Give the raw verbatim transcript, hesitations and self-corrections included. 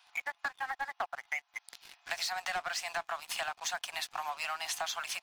¿Estas personas han estado presentes? Precisamente la presidenta provincial acusa a quienes promovieron esta solicitud